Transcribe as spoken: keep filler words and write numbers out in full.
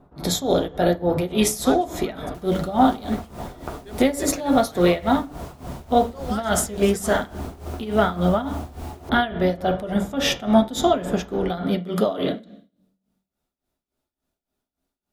Montessori-pedagoger i Sofia, Bulgarien. Desislava Stojeva och Vasilisa Ivanova arbetar på den första Montessori-förskolan i Bulgarien.